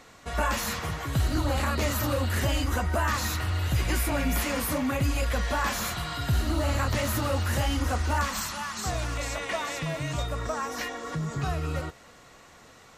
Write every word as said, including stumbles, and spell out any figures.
Não é rabeço, eu que reino, rapaz. Eu sou M C, eu sou Maria Capaz. Não é rabeço, eu que reino, rapaz. Maria Capaz, Maria Capaz.